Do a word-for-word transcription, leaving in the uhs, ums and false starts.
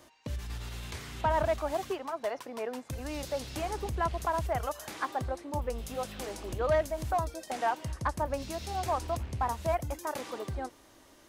Para recoger firmas debes primero inscribirte y tienes un plazo para hacerlo hasta el próximo veintiocho de julio. Desde entonces tendrás hasta el veintiocho de agosto para hacer esta recolección.